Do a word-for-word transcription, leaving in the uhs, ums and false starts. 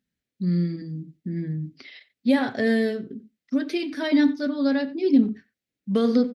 Hımm, hımm. Ya, eee, protein kaynakları olarak ne bileyim balık,